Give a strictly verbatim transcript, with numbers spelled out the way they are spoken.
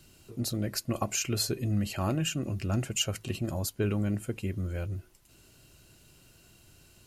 Zunächst nur Abschlüsse in mechanischen und landwirtschaftlichen Ausbildungen vergeben werden.